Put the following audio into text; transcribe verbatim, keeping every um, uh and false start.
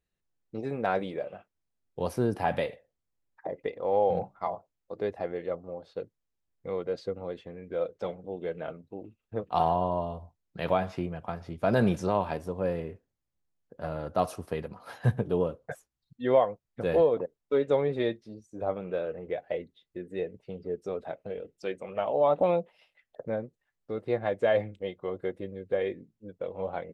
你是哪里人啊？我是台北。台北嗯，哦，好，我对台北比较陌生，因为我的生活圈是只有中部跟南部。哦，没关系，没关系，反正你之后还是会呃到处飞的嘛。如果希望对。我有追踪一些技师他们的那个 I G，就之前听一些座谈会有追踪到，哇，他们可能昨天还在美国，隔天就在日本或韩